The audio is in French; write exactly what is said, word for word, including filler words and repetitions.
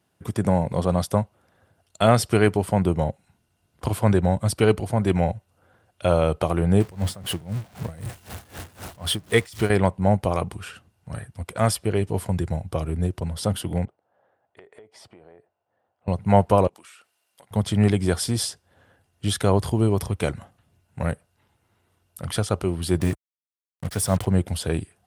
Écoutez dans, dans un instant. Inspirez profondément. Profondément. Inspirez profondément euh, par le nez pendant cinq secondes. Ouais. Ensuite, expirez lentement par la bouche. Ouais. Donc, inspirez profondément par le nez pendant cinq secondes. Et expirez lentement par la bouche. Donc, continuez l'exercice jusqu'à retrouver votre calme. Ouais. Donc ça, ça peut vous aider. Donc ça, c'est un premier conseil.